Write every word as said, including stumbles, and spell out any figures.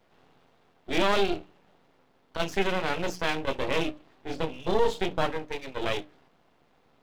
We all consider and understand that the health is the most important thing in the life.